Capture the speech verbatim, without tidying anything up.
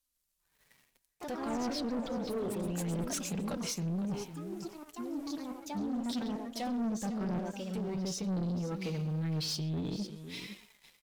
だからそれとどう折り合いをつけるかですよね。切っちゃうんだからって別にいいわけでもないし、